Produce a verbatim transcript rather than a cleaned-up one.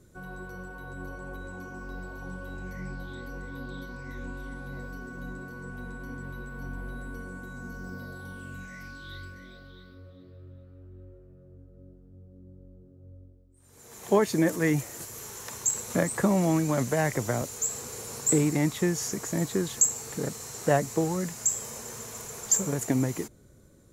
Fortunately, that comb only went back about eight inches, six inches to that backboard. So that's gonna make it